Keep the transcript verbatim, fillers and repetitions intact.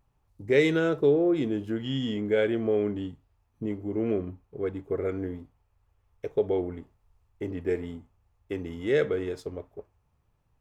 Gaynako o ina jogii ngaari mawndi ni guru mum waɗi ko rannuwi e ko ɓawli e ndi dari e ndi yeeɓa yeeso makko.